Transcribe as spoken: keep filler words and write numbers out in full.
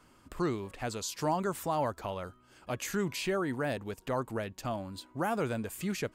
Proved has a stronger flower color, a true cherry red with dark red tones, rather than the fuchsia